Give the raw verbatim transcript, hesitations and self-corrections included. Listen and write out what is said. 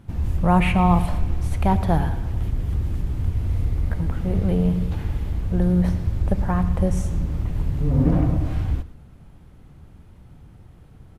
rush off, scatter, completely lose the practice.